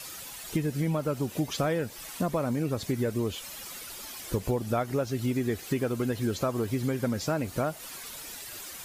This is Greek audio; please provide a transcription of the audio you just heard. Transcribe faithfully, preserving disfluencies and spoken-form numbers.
και σε τμήματα του Cookshire να παραμείνουν στα σπίτια τους. Το Port Douglas έχει ήδη δεχτεί εκατόν πενήντα χιλιοστά βροχής μέχρι τα μεσάνυχτα